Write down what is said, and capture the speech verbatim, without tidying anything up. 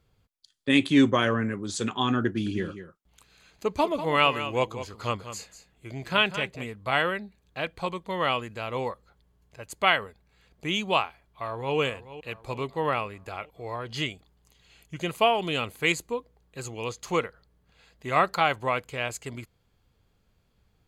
Thank you, Byron. It was an honor to be here. The Public Morality welcomes your comments. You can contact me at byron at public morality dot org. That's Byron, B Y R O N, at public morality dot org. You can follow me on Facebook as well as Twitter. The archive broadcast can be